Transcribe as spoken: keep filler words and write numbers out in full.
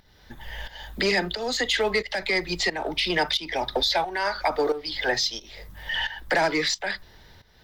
Během toho se člověk také více naučí například o saunách a borových lesích. Právě vztah